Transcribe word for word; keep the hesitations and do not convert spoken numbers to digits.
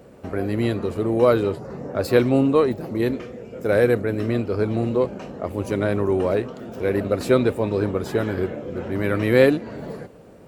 Emprendimientos uruguayos hacia el mundo y también traer emprendimientos del mundo a funcionar en Uruguay, traer inversión de fondos de inversiones de, de primer nivel.